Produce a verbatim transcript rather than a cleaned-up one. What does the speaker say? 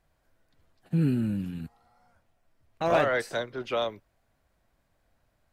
Hmm. All right. All right, time to jump.